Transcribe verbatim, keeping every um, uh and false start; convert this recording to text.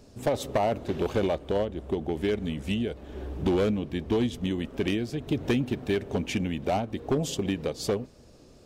Faz parte do relatório que o governo envia do ano de dois mil e treze, que tem que ter continuidade e consolidação.